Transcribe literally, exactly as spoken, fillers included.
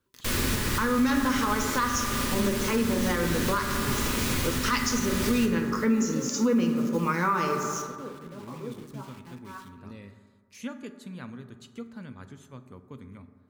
I remember how I sat on the table there in the blackness, with patches of green and crimson swimming before my eyes. 네, 취약계층이 아무래도 직격탄을 맞을 수밖에 없거든요.